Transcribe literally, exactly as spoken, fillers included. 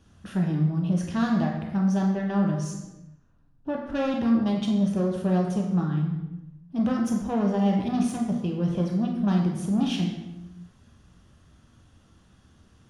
for him when his conduct comes under notice. But pray don't mention this little frailty of mine, and don't suppose I have any sympathy with his weak-minded submission.